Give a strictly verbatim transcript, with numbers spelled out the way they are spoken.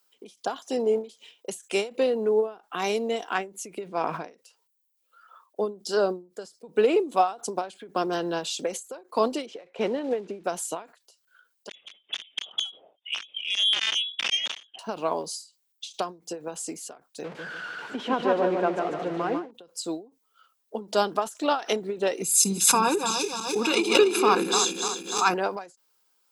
Ich dachte nämlich, es gäbe nur eine einzige Wahrheit. Und, ähm, das Problem war, zum Beispiel bei meiner Schwester konnte ich erkennen, wenn die was sagt, heraus stammte, was sie sagte. Ich hatte aber eine ganz andere Meinung dazu. Und dann war's klar, entweder ist sie falsch oder ich bin falsch. Einer weiß